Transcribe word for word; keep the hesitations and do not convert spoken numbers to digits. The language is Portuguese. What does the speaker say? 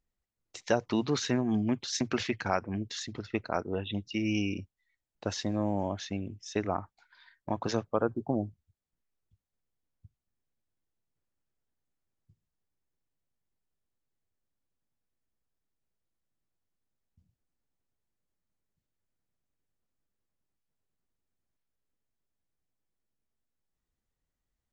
Está tudo sendo muito simplificado, muito simplificado. A gente está sendo, assim, sei lá, uma coisa fora do comum.